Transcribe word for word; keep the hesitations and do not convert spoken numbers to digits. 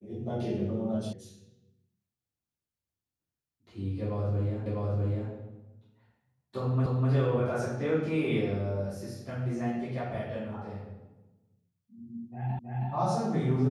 इतना केपेबल होना चाहिए। ठीक है, बहुत बढ़िया, बहुत बढ़िया। तुम तुम मुझे वो बता सकते हो कि सिस्टम डिज़ाइन के क्या पैटर्न होते हैं? हाँ सर, मैं यूजर